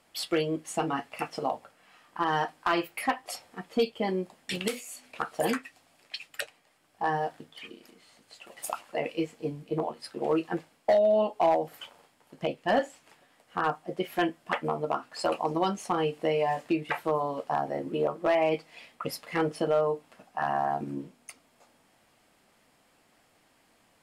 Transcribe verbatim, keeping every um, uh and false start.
spring summer catalogue. Uh, I've cut, I've taken this pattern, uh, which is, it's twelve back, there it is in, in all its glory, and all of the papers have a different pattern on the back. So on the one side they are beautiful, uh, they're real red, crisp cantaloupe, um,